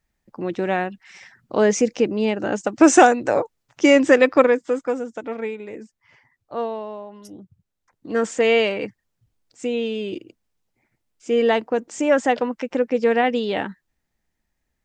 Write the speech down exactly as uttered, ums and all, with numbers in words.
como llorar o decir qué mierda está pasando, quién se le ocurre estas cosas tan horribles, o mm, no sé, si, si la encuentro, sí, o sea, como que creo que lloraría,